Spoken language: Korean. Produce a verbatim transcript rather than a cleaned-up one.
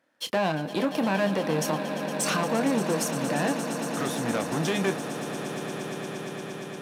시당 이렇게 말한 데 대해서 사과를 요구했습니다. 그렇습니다. 문재인 대